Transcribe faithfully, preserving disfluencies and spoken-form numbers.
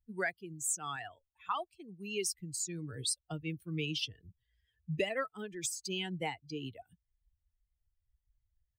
reconcile? How can we as consumers of information better understand that data?